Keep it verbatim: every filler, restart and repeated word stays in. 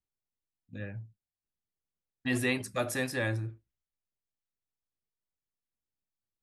É. trezentos, quatrocentos reais, né?